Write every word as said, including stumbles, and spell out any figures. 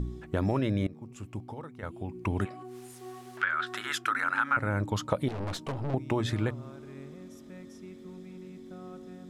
ja moni niin kutsuttu korkeakulttuuri peasti historian hämärään, koska ilmasto muuttui sille